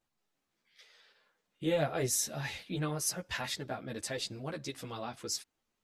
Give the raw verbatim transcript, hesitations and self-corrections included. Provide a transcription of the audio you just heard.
Yeah, I, s- I- you know, I was so passionate about meditation. What it did for my life was